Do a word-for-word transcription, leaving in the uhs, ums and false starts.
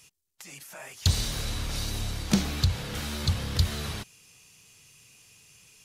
Deepfake.